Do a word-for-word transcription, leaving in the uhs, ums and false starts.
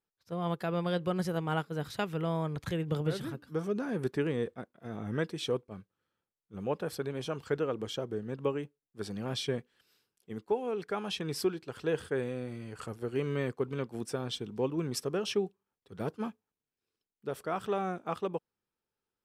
זאת אומרת, מכבי אומרת, בוא נעשה את המהלך הזה עכשיו, ולא נתחיל להתברבש אחר כך. בוודאי, ותראי, האמת היא שעוד פעם, למרות ההפסדים, יש שם חדר הלבשה באמת בריא, וזה נראה שעם כל כמה שניסו להתלכלך חברים קודמים לקבוצה של בולדווין, מסתבר שהוא, את יודעת מה? דווקא אחלה, אחלה בחור.